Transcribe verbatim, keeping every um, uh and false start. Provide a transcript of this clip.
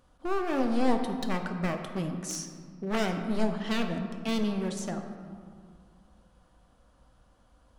Who are you to talk about wings when you haven't any yourself?